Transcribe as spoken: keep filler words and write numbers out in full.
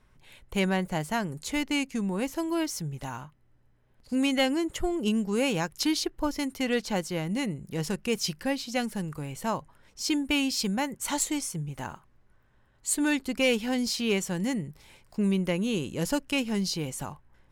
대만 사상 최대 규모의 선거였습니다. 국민당은 총 인구의 약 칠십 퍼센트를 차지하는 여섯 개 직할시장 선거에서 신베이 씨만 사수했습니다. 스물두 개 현시에서는 국민당이 여섯 개 현시에서,